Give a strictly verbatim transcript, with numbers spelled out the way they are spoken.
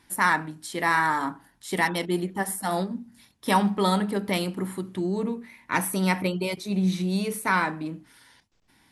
sabe? Tirar, tirar minha habilitação, que é um plano que eu tenho para o futuro, assim, aprender a dirigir, sabe?